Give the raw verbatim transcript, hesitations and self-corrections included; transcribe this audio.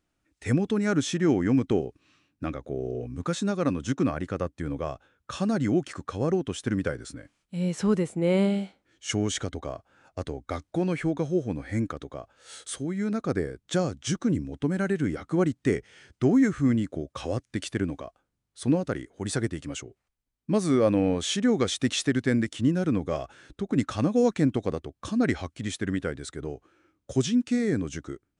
手元にある資料を読むと、なんかこう昔ながらの塾のあり方っていうのがかなり大きく変わろうとしてるみたいですね。えー、そうですね。少子化とか、あと学校の評価方法の変化とか、そういう中でじゃあ塾に求められる役割ってどういうふうにこう変わってきてるのか、そのあたり掘り下げていきましょう。まずあの資料が指摘している点で気になるのが、特に神奈川県とかだとかなりはっきりしてるみたいですけど、個人経営の塾、